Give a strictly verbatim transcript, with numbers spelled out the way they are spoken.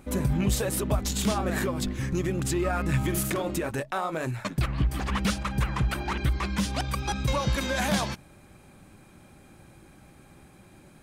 Muszę zobaczyć mamę, choć nie wiem gdzie jadę, wiem skąd jadę, amen. Welcome to hell.